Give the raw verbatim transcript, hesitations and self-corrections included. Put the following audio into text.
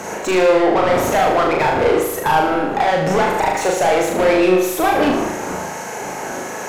do when I start warming up is um, a breath exercise where you slightly